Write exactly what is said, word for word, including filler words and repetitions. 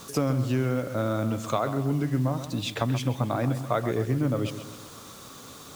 Gestern hier äh, eine Fragerunde gemacht. Ich kann mich noch an eine Frage erinnern, aber ich